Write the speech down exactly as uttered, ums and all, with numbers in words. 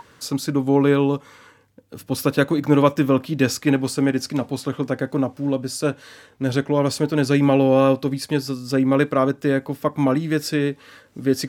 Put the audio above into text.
jsem si dovolil v podstatě jako ignorovat ty velké desky, nebo jsem je vždycky naposlechl tak jako napůl, aby se neřeklo, ale vlastně mě to nezajímalo, a to víc mě zajímaly právě ty jako fakt malý věci, věci,